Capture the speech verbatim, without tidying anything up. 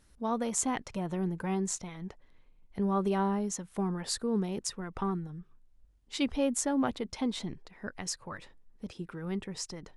While they sat together in the grandstand, and while the eyes of former schoolmates were upon them, she paid so much attention to her escort that he grew interested.